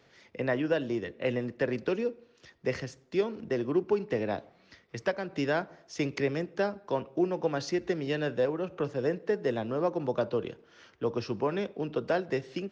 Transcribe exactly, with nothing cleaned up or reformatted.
En ayuda al líder, en el territorio de gestión del grupo integral. Esta cantidad se incrementa con uno coma siete millones de euros procedentes de la nueva convocatoria, lo que supone un total de cinco